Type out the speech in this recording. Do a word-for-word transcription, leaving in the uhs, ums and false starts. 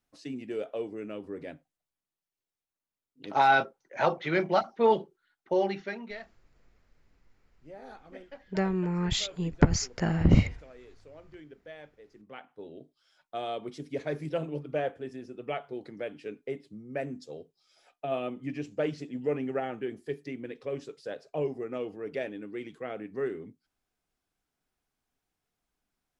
seen you do it over and over again. Uh, helped you in Blackpool, Paulie Finger. Домашний поставь. So I'm doing the bear pit in Blackpool, uh, which if you if you don't know what the bear pit is at the Blackpool convention, it's mental. Um, you're just basically running around doing fifteen minute close-up sets over and over again in a really crowded room.